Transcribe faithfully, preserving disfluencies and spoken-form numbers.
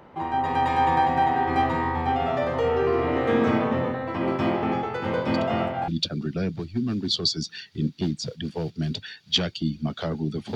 And reliable human resources in its development. Jackie Makaru, the